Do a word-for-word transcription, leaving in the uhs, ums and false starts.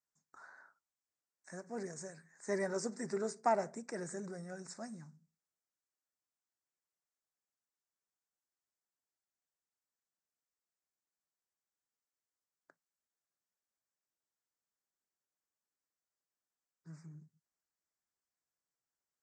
Eso podría ser. Serían los subtítulos para ti, que eres el dueño del sueño. Ujú.